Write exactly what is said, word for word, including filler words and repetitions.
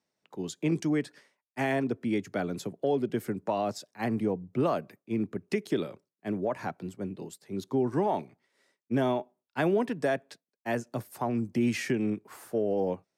goes into it, and the pH balance of all the different parts and your blood in particular, and what happens when those things go wrong. Now, I wanted that as a foundation for